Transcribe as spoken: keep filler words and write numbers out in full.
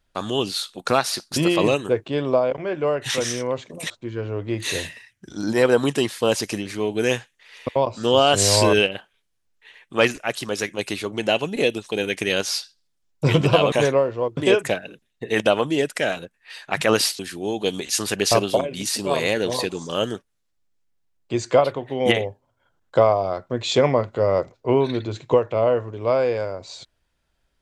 Famoso? O clássico que você tá Isso, falando? aquele lá é o melhor que pra mim, eu acho que é um dos que eu já joguei, cara. Lembra muito a infância aquele jogo, né? Nossa Nossa! senhora, Mas aqui, mas, mas aquele jogo me dava medo quando eu era criança. Ele me dava dava ca- melhor jogo medo, mesmo. cara. Ele dava medo, cara. Aquelas do jogo, você não sabia se era um Rapaz, zumbi, se não aquilo era um ser nossa. humano. Esse cara com, E aí, com, com a- como é que chama? Com a- oh, meu Deus, que corta a árvore lá é as.